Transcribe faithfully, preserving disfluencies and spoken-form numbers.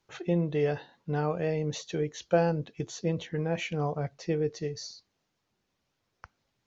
of India now aims to expand its international activities.